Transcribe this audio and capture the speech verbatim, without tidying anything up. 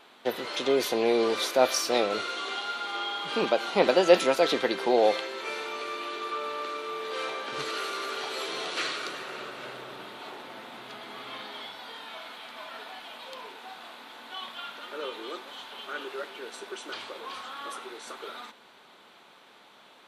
I have to do some new stuff soon. Hmm, but yeah, but this intro is actually pretty cool. Hello everyone, I'm the director of Super Smash Bros. Masahiro Sakurai.